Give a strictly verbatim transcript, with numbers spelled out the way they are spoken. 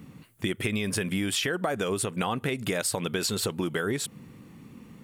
The opinions and views shared by those of non-paid guests on the Business of Blueberries